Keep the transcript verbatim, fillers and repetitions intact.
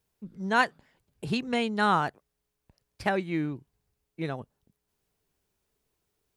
not he may not tell you, you know,